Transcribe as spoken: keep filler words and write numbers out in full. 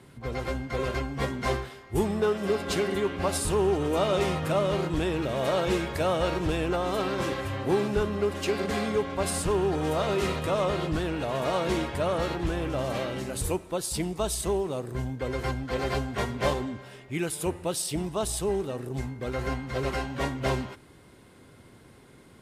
Una noche el río pasó, ay Carmela, ay Carmela. Una noche el río pasó, ay Carmela, ay Carmela. Y la sopa sin vasora, rumba la rumba la rum bam bam. Y la sopa sin vasora, rumba la rumba la rum bam bam.